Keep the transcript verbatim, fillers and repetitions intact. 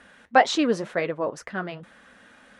but she was afraid of what was coming.